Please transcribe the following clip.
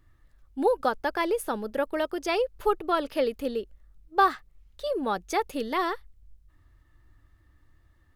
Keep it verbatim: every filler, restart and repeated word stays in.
ମୁଁ ଗତକାଲି ସମୁଦ୍ରକୂଳକୁ ଯାଇ ଫୁଟବଲ ଖେଳିଥିଲି । ବାଃ କି ମଜା ଥିଲା!